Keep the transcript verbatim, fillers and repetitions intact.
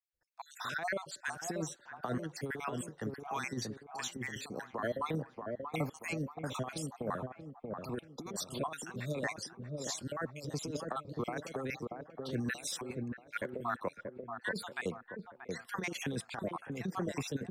Higher taxes on materials, employees, and distribution of branding, everything costs more. Reduce costs and headaches. Smart businesses are gradually connected to their market. Information is power. Information